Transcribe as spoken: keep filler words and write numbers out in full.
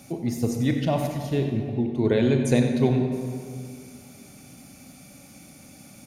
ist das wirtschaftliche und kulturelle Zentrum